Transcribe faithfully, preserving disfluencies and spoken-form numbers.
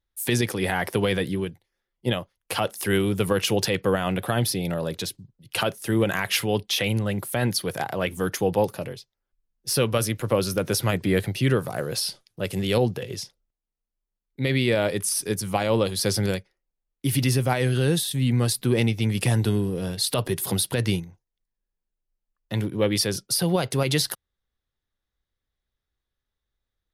physically hack the way that you would, you know, cut through the virtual tape around a crime scene, or like just cut through an actual chain link fence with like virtual bolt cutters. So Buzzy proposes that this might be a computer virus, like in the old days. Maybe uh, it's it's Viola who says something like, if it is a virus, we must do anything we can to uh, stop it from spreading. And Webby says, so what, do I just...